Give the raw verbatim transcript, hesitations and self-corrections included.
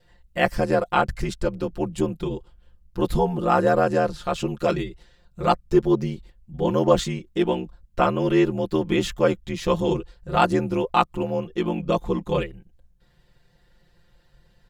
এক হাজার আট খ্রিস্টাব্দ পর্যন্ত প্রথম রাজারাজার শাসনকালে রাত্তেপদী, বনবাসী এবং তানোরের মতো বেশ কয়েকটি শহর রাজেন্দ্র আক্রমণ এবং দখল করেন।